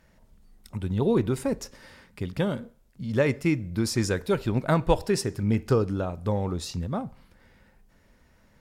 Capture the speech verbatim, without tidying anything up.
De Niro est de fait quelqu'un... Il a été de ces acteurs qui ont donc importé cette méthode-là dans le cinéma.